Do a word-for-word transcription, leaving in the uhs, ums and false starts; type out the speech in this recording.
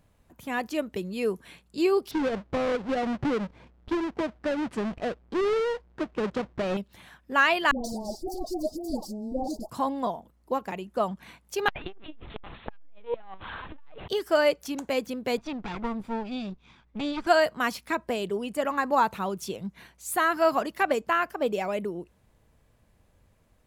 听众朋友，有机的保养品，经过工程的油，佮叫做白。来来，空哦，我甲你讲，即摆因为小三个了，一颗真白真白真白润肤乳，二颗嘛是较白如意，这拢爱抹头前，三颗互你较袂焦、较袂撩的乳。